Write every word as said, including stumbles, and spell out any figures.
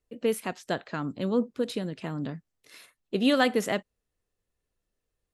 biz habs dot com, and we'll put you on the calendar. If you like this episode,